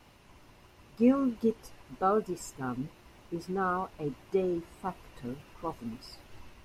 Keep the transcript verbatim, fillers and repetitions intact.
Gilgit-Baltistan is now a "de facto" province.